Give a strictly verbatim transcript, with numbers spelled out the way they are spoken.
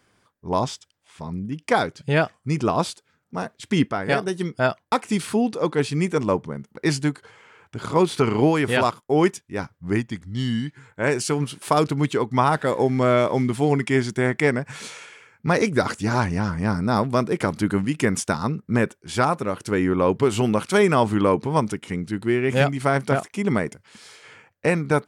last van die kuit. Ja. Niet last, maar spierpijn. Ja. Hè? Dat je hem ja. actief voelt, ook als je niet aan het lopen bent. Is natuurlijk de grootste rode vlag ja. ooit. Ja, weet ik nu. Hè? Soms fouten moet je ook maken om, uh, om de volgende keer ze te herkennen. Maar ik dacht, ja, ja, ja, nou, want ik had natuurlijk een weekend staan met zaterdag twee uur lopen, zondag tweeënhalf uur lopen, want ik ging natuurlijk weer richting ja. die vijfentachtig ja. kilometer. En dat